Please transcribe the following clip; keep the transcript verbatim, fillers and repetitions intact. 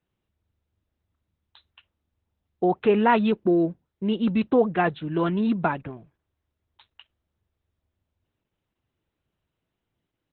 Òkè Láyípo ní ibi tó ga jùlọ ní Ìbàdàn.